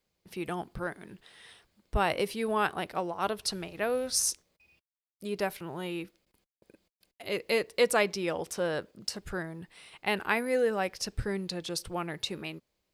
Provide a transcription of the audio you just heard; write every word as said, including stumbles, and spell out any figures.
if you don't prune. But if you want like a lot of tomatoes, you definitely, it, it it's ideal to, to prune. And I really like to prune to just one or two main.